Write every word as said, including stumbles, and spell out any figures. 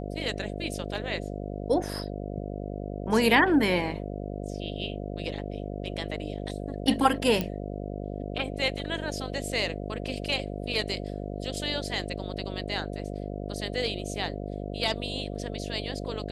Sí, de tres pisos, tal vez. Uf, muy Sí, grande. sí, muy grande. Me encantaría. ¿Y por qué? Este, tiene una razón de ser, porque es que, fíjate, yo soy docente, como te comenté antes, docente de inicial, y a mí, o sea, mi sueño es colocar